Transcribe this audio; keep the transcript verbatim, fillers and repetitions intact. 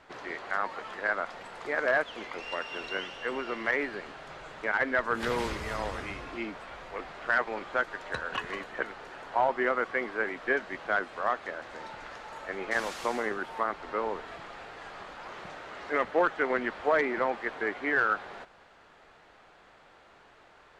he accomplished. You had to, you had to ask him some questions, and it was amazing. You know, I never knew, you know, he, he was traveling secretary. He did all the other things that he did besides broadcasting, and he handled so many responsibilities. And unfortunately, when you play, you don't get to hear